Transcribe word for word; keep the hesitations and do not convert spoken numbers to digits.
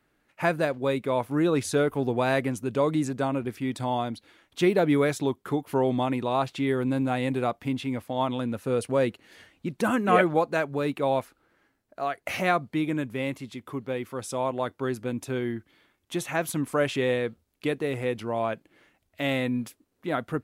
have that week off, really circle the wagons. The doggies have done it a few times. G W S looked cooked for all money last year, and then they ended up pinching a final in the first week. You don't know yep. what that week off, like how big an advantage it could be for a side like Brisbane to just have some fresh air, get their heads right, and you know pre-